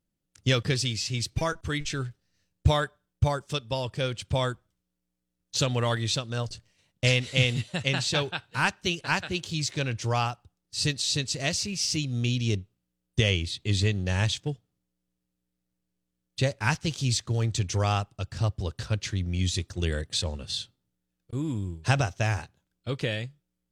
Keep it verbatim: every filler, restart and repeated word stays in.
You know, because he's he's part preacher, part part football coach, part, some would argue, something else. And and and so I think I think he's going to drop since since S E C Media Days is in Nashville. Jay, I think he's going to drop a couple of country music lyrics on us. Ooh, how about that? Okay,